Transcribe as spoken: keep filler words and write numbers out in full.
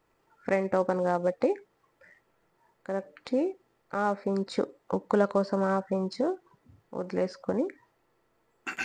front open కాబట్టి correct half inch ఉక్కుల కోసం half inch వదిలేసుకొని